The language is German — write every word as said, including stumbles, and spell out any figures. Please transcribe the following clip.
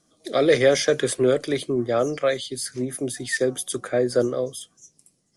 Alle Herrscher des nördlichen Yan-Reiches riefen sich selbst zu Kaisern aus.